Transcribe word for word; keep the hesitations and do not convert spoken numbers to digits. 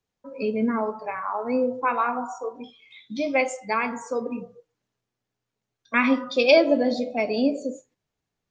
ele na outra aula, e falava sobre diversidade, sobre a riqueza das diferenças,